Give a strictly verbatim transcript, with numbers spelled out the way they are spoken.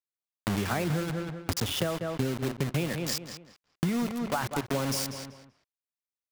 Behind her is a shelf filled with containers, huge plastic ones